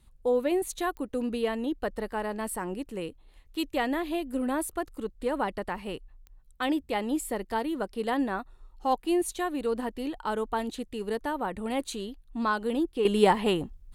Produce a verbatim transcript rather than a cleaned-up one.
ओवेन्सच्या कुटुंबीयांनी पत्रकारांना सांगितले की त्यांना हे घृणास्पद कृत्य वाटत आहे आणि त्यांनी सरकारी वकिलांना हॉकिन्सच्या विरोधातील आरोपांची तीव्रता वाढवण्याची मागणी केली आहे.